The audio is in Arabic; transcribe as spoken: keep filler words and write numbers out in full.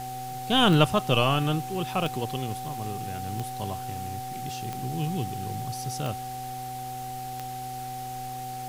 كان لفترة أن نقول حركة وطنية واستعمل يعني المصطلح يعني في شيء وجود له مؤسسات